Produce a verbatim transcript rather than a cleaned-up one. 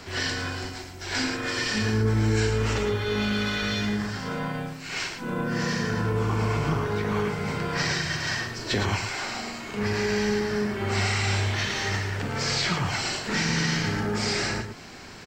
John. John.